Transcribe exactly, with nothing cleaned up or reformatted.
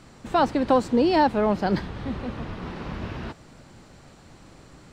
Hur fan ska vi ta oss ner här för dem sen?